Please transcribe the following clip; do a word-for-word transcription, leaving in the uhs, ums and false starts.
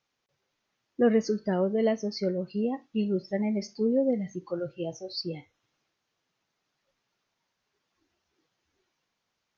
Los resultados de la sociología ilustran el estudio de la psicología social.